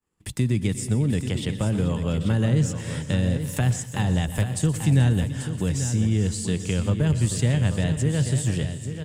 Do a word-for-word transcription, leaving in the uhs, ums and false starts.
Les députés de Gatineau ne cachaient pas leur malaise euh, face à la facture finale. Voici ce que Robert Bussière avait à dire à ce sujet.